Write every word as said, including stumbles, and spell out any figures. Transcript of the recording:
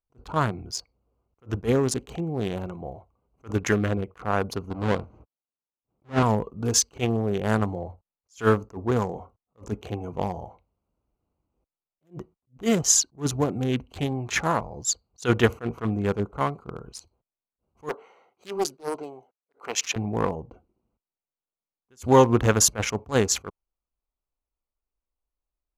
The times, for the bear was a kingly animal for the Germanic tribes of the north. Now this kingly animal served the will of the king of all. And this was what made King Charles so different from the other conquerors, for he was building a Christian world. This world would have a special place for